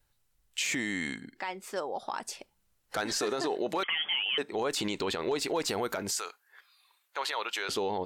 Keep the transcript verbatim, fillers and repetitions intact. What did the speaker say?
去干涉我花钱，干涉，但是我不会，我会请你多想。我以前我以前会干涉，但我现在我就觉得说，